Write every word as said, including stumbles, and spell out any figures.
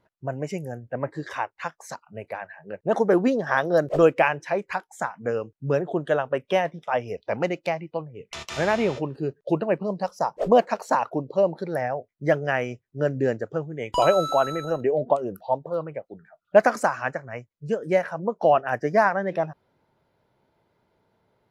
มันไม่ใช่เงินแต่มันคือขาดทักษะในการหาเงินงั้นคุณไปวิ่งหาเงินโดยการใช้ทักษะเดิมเหมือนคุณกำลังไปแก้ที่ปลายเหตุแต่ไม่ได้แก้ที่ต้นเหตุหน้าที่ของคุณคือคุณต้องไปเพิ่มทักษะเมื่อทักษะคุณเพิ่มขึ้นแล้วยังไงเงินเดือนจะเพิ่มขึ้นเองต่อให้องค์กรนี้ไม่เพิ่มเดี๋ยวองค์กรอื่นพร้อมเพิ่มให้กับคุณครับแล้วทักษะหาจากไหนเยอะแยะครับเมื่อก่อนอาจจะยากนะในการ